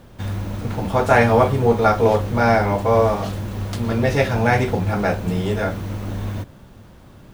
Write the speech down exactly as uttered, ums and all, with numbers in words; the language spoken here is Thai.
ผมเข้าใจครับว่าพี่มดรักรถมากแล้วก็มันไม่ใช่ครั้งแรกที่ผมทำแบบนี้แต่